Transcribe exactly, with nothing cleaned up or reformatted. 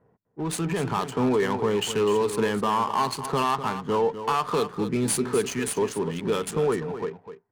乌斯片卡村委员会是俄罗斯联邦阿斯特拉罕州阿赫图宾斯克区所属的一个村委员会。